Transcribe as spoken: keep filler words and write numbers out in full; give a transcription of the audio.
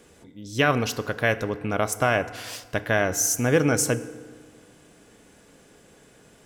явно, что какая-то вот нарастает такая, наверное, с